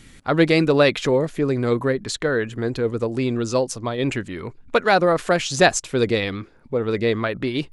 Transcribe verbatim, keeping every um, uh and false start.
I regained the lakeshore, feeling no great discouragement over the lean results of my interview, but rather a fresh zest for the game, whatever the game might be.